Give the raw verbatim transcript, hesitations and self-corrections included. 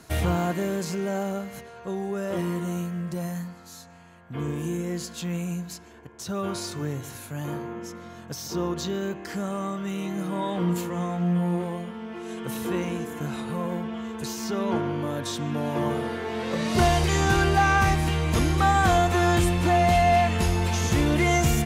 Father's love, a wedding dance, New Year's dreams, a toast with friends, a soldier coming home from war, a faith, a hope for so much more. A brand new life, a mother's prayer, shooting